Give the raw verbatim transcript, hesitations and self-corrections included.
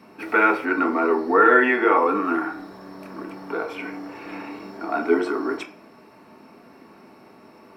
Rich bastard, no matter where you go, isn't there? Rich bastard. Uh, there's a rich